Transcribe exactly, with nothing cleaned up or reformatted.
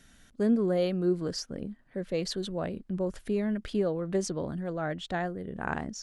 Linda lay movelessly. Her face was white, and both fear and appeal were visible in her large, dilated eyes.